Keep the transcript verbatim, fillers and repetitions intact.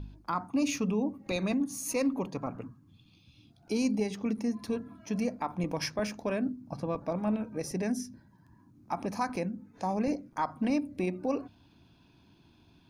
আপনি শুধু payment send করতে পারবেন। এই দেশগুলিতে যদি আপনি বসবাস করেন অথবা পার্মানেন্ট রেসিডেন্স আপনি থাকেন, তাহলে আপনি পেপল